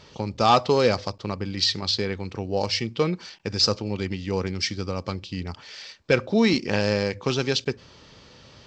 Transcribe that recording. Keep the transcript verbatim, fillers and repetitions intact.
contato e ha fatto una bellissima serie contro Washington ed è stato uno dei migliori in uscita dalla panchina. Per cui eh, cosa vi aspettate?